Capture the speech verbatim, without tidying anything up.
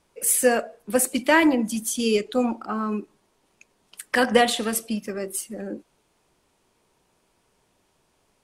с воспитанием детей, о том, как дальше воспитывать.